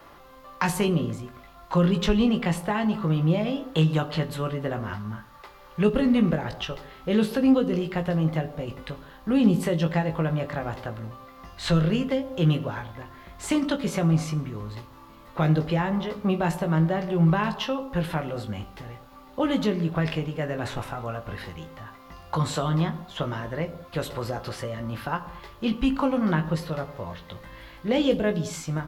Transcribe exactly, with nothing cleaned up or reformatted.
A sei mesi, con ricciolini castani come i miei e gli occhi azzurri della mamma. Lo prendo in braccio e lo stringo delicatamente al petto. Lui inizia a giocare con la mia cravatta blu. Sorride e mi guarda. Sento che siamo in simbiosi. Quando piange mi basta mandargli un bacio per farlo smettere o leggergli qualche riga della sua favola preferita. Con Sonia, sua madre, che ho sposato sei anni fa, il piccolo non ha questo rapporto. Lei è bravissima,